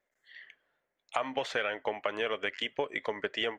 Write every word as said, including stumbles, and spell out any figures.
Ambos eran compañeros de equipo y competían